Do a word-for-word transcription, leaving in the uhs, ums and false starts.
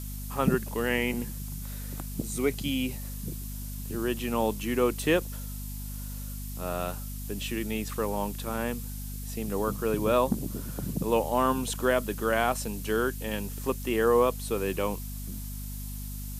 one hundred grain Zwickey, the original judo tip. Uh, been shooting these for a long time. Seem to work really well. The little arms grab the grass and dirt and flip the arrow up so they don't